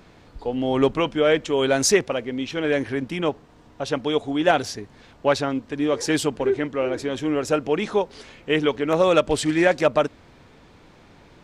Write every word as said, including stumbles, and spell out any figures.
como lo propio ha hecho el ANSES para que millones de argentinos hayan podido jubilarse o hayan tenido acceso, por ejemplo, a la asignación universal por hijo, es lo que nos ha dado la posibilidad que a partir